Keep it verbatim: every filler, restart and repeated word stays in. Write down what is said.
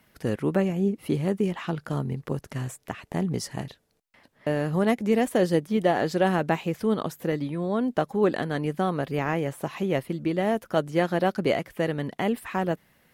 دكتور ربيعي في هذه الحلقة من بودكاست تحت المجهر. هناك دراسة جديدة أجراها باحثون أستراليون تقول أن نظام الرعاية الصحية في البلاد قد يغرق بأكثر من ألف حالة